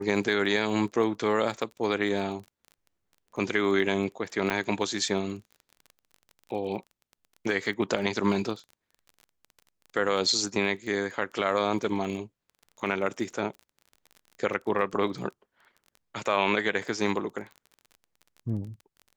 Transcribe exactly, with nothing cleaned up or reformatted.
Porque en teoría un productor hasta podría contribuir en cuestiones de composición o de ejecutar instrumentos, pero eso se tiene que dejar claro de antemano con el artista que recurre al productor, hasta dónde querés que se involucre. Mm.